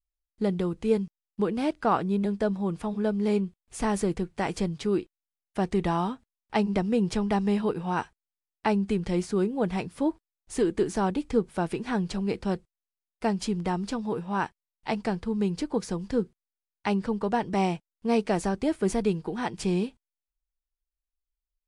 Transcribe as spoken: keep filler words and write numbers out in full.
Lần đầu tiên, mỗi nét cọ như nâng tâm hồn Phong Lâm lên, xa rời thực tại trần trụi. Và từ đó, anh đắm mình trong đam mê hội họa. Anh tìm thấy suối nguồn hạnh phúc, sự tự do đích thực và vĩnh hằng trong nghệ thuật. Càng chìm đắm trong hội họa, anh càng thu mình trước cuộc sống thực. Anh không có bạn bè, ngay cả giao tiếp với gia đình cũng hạn chế.